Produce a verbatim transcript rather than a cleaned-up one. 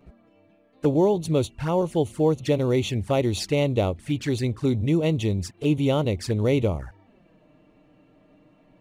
The world's most powerful fourth-generation fighter's standout features include new engines, avionics and radar.